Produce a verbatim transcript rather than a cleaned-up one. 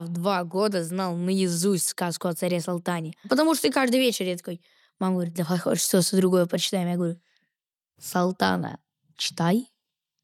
в два года знал наизусть сказку о царе Салтане. Потому что каждый вечер я такой, мама говорит, давай хоть что-то другое почитаем. Я говорю, Салтана читай.